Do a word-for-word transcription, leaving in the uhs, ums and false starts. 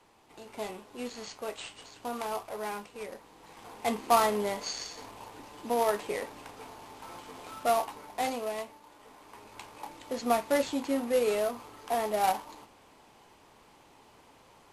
you can use the switch to swim out around here and find this board here. Well, anyway, this is my first YouTube video, and uh,